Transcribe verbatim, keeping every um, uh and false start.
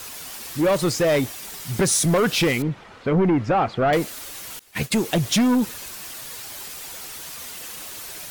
We also say besmirching. So who needs us, right? I do, I do.